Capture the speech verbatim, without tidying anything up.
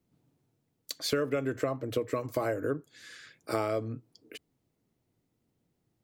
served under Trump until Trump fired her. Um,